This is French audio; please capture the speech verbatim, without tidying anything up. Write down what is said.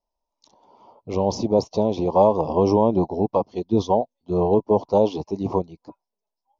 Jean-Sébastien Girard rejoint le groupe après deux ans de reportage téléphonique.